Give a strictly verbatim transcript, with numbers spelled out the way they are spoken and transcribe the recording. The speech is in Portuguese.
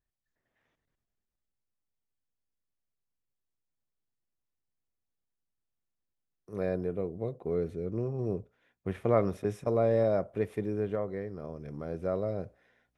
É, Niro alguma coisa. Eu não. Vou te falar, não sei se ela é a preferida de alguém, não, né? Mas ela